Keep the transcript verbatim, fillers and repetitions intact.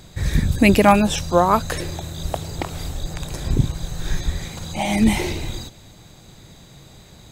Then get on this rock and